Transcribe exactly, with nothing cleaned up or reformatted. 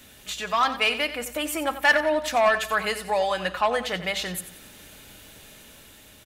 Javon Vavik is facing a federal charge for his role in the college admissions